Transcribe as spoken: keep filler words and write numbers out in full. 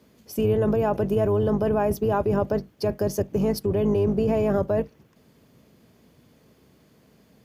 Serial number यहाँ पर दिया, रोल नंबर वाइज भी आप यहाँ पर चेक कर सकते हैं, स्टूडेंट नेम भी है यहाँ पर।